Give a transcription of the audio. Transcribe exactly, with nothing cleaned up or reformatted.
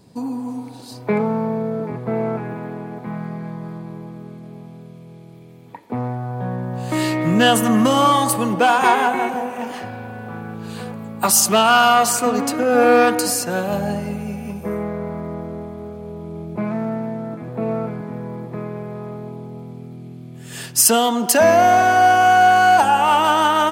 And as the months went by, our smile slowly turned to sighs. Sometimes